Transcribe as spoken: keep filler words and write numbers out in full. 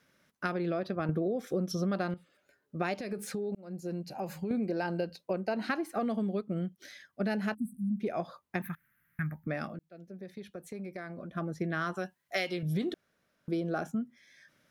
Aber die Leute waren doof und so sind wir dann weitergezogen und sind auf Rügen gelandet. Und dann hatte ich es auch noch im Rücken. Und dann hatten es irgendwie auch einfach keinen Bock mehr. Und dann sind wir viel spazieren gegangen und haben uns die Nase, äh, den Wind wehen lassen.